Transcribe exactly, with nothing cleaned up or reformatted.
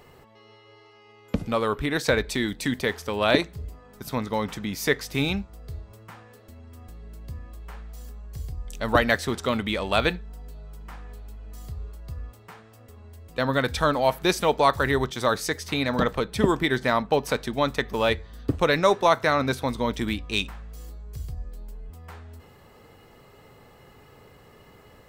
Another repeater set it to two ticks delay. This one's going to be sixteen. And right next to it's going to be eleven. Then we're going to turn off this note block right here, which is our sixteen, and we're going to put two repeaters down, both set to one tick delay. Put a note block down, and this one's going to be eight.